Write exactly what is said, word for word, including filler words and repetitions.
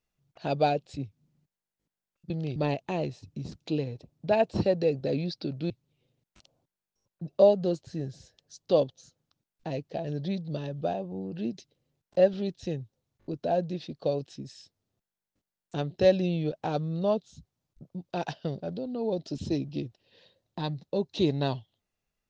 herbal tea. Me, my eyes is cleared. That headache that used to do all those things stopped. I can read my Bible, read everything without difficulties. I'm telling you, I'm not, I, I don't know what to say again. I'm okay now.